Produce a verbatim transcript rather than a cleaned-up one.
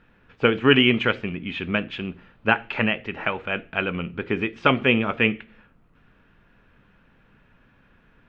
So it's really interesting that you should mention that connected health element, because it's something I think